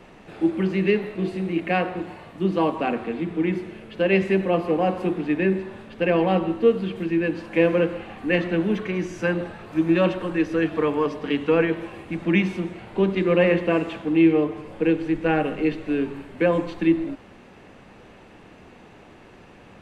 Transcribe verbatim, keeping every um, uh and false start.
o Presidente do Sindicato dos Autarcas e, por isso, estarei sempre ao seu lado, senhor Presidente, estarei ao lado de todos os Presidentes de Câmara nesta busca incessante de melhores condições para o vosso território e, por isso, continuarei a estar disponível para visitar este belo distrito.